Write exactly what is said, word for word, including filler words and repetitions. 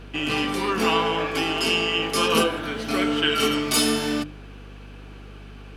We're on the eve of destruction.